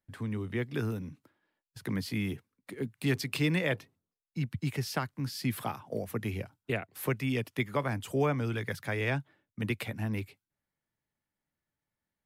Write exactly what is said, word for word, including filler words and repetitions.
at hun jo i virkeligheden, skal man sige, giver til kende, at I, I kan sagtens sige fra over for det her. Ja. Fordi at det kan godt være, at han tror, at han ødelægger deres karriere, men det kan han ikke.